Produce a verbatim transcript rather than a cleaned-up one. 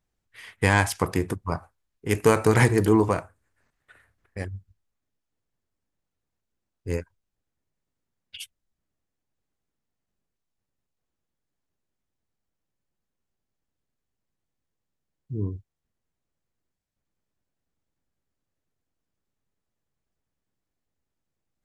Ya, seperti itu, Pak. Itu aturannya dulu, Pak. Ya, ya, hmm,